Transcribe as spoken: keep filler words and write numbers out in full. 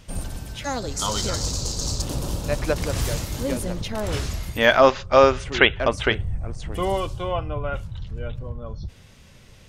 Charlie secure. Left, left, left, guys. Losing Charlie. Yeah, L three, L three. L three. Two, two on the left. Yeah, two on else.